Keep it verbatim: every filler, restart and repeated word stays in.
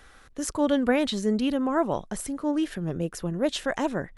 This golden branch is indeed a marvel. A single leaf from it makes one rich forever.